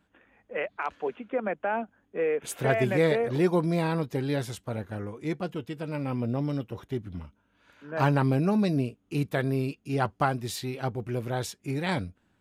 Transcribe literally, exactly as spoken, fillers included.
Ε, από εκεί και μετά ε, Στρατηγέ, φαίνεται... λίγο μία άνω τελεία σας παρακαλώ. Είπατε ότι ήταν αναμενόμενο το χτύπημα. Ναι. Αναμενόμενη ήταν η, η απάντηση από πλευράς Ιράν?